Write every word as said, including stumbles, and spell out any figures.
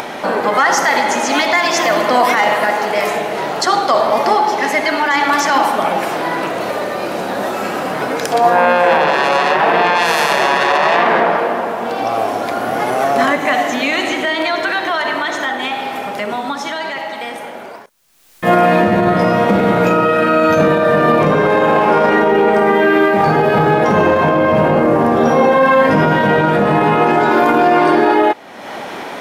飛ばしたり縮めたりして音を変える楽器です。ちょっと音を聞かせてもらいましょう。なんか自由自在に音が変わりましたね。とても面白い楽器です。